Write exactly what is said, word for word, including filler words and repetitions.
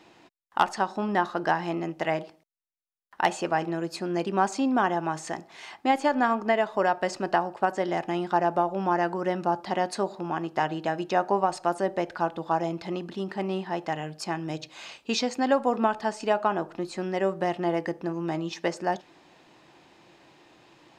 Արցախում նախագահ են ընտրել։ Այս եւ այլ նորությունների մասին մանրամասն։ Միացյալ Նահանգները խորապես մտահոգված է Լեռնային Ղարաբաղում արագորեն վատթարացող հումանիտար իրավիճակով, ասված է պետքարտուղար Էնթոնի Բլինքենի հայտարարության մեջ, հիշեցնելով, որ մարդասիրական օգնություններով բեռները գտնվում են ինչպես լաջ